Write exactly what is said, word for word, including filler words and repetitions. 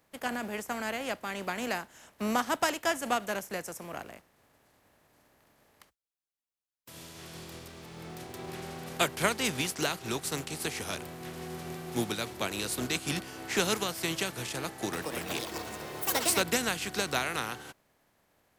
नागरिकांना भेडसावणाऱ्या या पाणी बाणीला महापालिका जबाबदार असल्याचं समोर आलंय। अठरा ते वीस लाख लोकसंख्येचं शहर, मुबलक पाणी असून देखील शहरवासियांच्या घशाला कोरड पडली आहे। सध्या नाशिकला दारणा